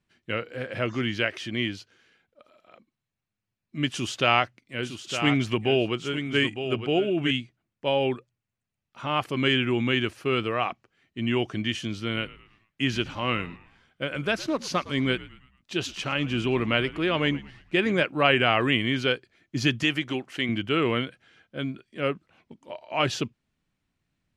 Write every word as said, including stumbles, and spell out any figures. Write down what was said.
you know, how good his action is. Uh, Mitchell Starc, you know, Mitchell Starc swings the ball, but the, the, the ball, the but ball the, will be bowled half a metre to a metre further up in your conditions than it is at home. And, and that's not something that just changes automatically. I mean, getting that radar in is a is a difficult thing to do. And, and you know, I suppose